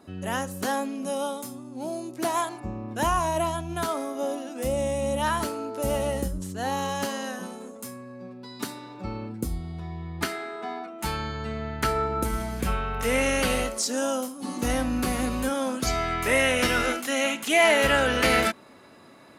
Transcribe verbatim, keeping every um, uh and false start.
trazando un plan para no volver a empezar. Te echo de menos, pero te quiero lejos.